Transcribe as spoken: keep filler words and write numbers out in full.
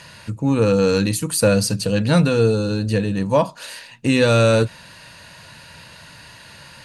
Du coup, euh, les souks, ça, ça tirait bien de, d'y aller les voir. Et euh,